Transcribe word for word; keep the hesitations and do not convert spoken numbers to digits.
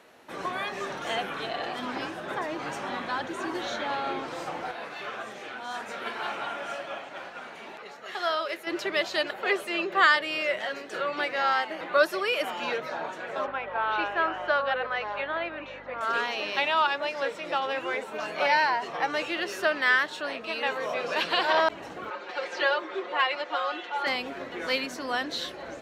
Heck yeah. Anyways, sorry, I'm about to see the show. Um, Hello, it's intermission. We're seeing Patty, and oh my god. Rosalie is beautiful. Oh my god. She sounds so good. I'm like, you're not even trying. I know, I'm like listening to all their voices. Yeah, I'm like, you're just so naturally beautiful. I can never do that. Uh, Post show, Patty LuPone, saying, ladies to lunch.